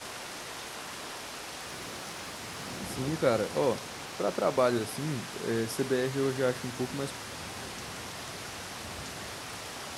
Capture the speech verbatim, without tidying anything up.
Sim, cara. Ó, pra trabalho assim, é, C B R eu já acho um pouco mais